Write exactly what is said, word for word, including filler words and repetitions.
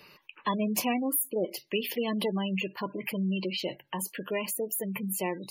An internal split briefly undermined Republican leadership as progressives and conservatives